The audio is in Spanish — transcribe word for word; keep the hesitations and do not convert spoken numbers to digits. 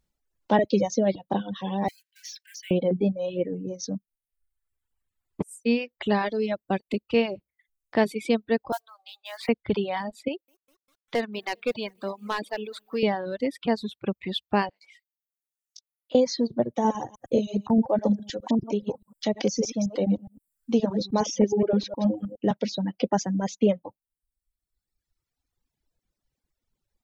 para que ella se vaya a trabajar y pues, recibir el dinero y eso. Sí, claro, y aparte que casi siempre cuando un niño se cría así, termina queriendo más a los cuidadores que a sus propios padres. Eso es verdad, eh, concuerdo mucho contigo, ya que se sienten, digamos, más seguros con la persona que pasan más tiempo.